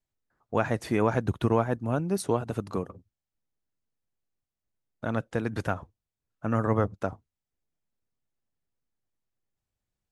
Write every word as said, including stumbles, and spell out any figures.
واحد في واحد دكتور، واحد مهندس، وواحدة في تجارة. انا التالت بتاعهم. انا الرابع بتاعهم.